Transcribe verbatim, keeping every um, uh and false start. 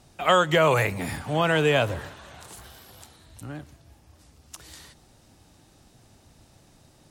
or going, one or the other. All right.